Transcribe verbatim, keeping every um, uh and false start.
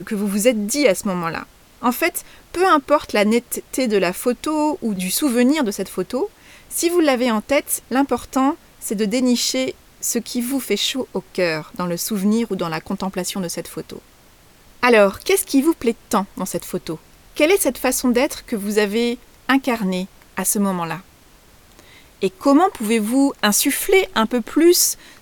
que vous vous êtes dit à ce moment-là. En fait, peu importe la netteté de la photo ou du souvenir de cette photo, si vous l'avez en tête, l'important, c'est de dénicher ce qui vous fait chaud au cœur dans le souvenir ou dans la contemplation de cette photo. Alors, qu'est-ce qui vous plaît tant dans cette photo? Quelle est cette façon d'être que vous avez incarnée à ce moment-là? Et comment pouvez-vous insuffler un peu plus